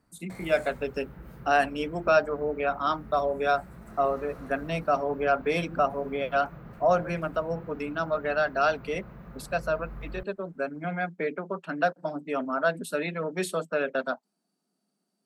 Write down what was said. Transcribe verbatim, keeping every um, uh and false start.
सीख लिया करते थे। अ, नींबू का जो हो गया, आम का हो गया, और गन्ने का हो गया, बेल का हो गया, और भी मतलब वो पुदीना वगैरह डाल के उसका शरबत पीते थे, तो गर्मियों में पेटों को ठंडक पहुंचती, हमारा जो शरीर है वो भी स्वस्थ रहता था।